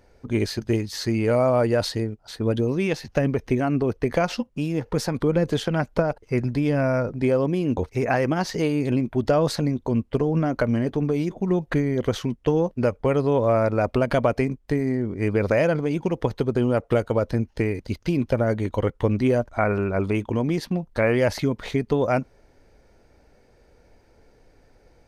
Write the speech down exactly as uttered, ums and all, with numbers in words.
Porque se, te, se llevaba ya hace, hace varios días, se está investigando este caso y después se amplió la detención hasta el día, día domingo. Eh, además, eh, el imputado se le encontró una camioneta, un vehículo que resultó, de acuerdo a la placa patente eh, verdadera del vehículo, puesto que tenía una placa patente distinta a la que correspondía al, al vehículo mismo, que había sido objeto antes